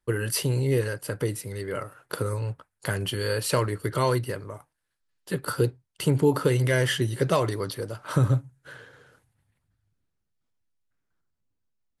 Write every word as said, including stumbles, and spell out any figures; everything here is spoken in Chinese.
或者是轻音乐在背景里边儿，可能感觉效率会高一点吧。这和听播客应该是一个道理，我觉得。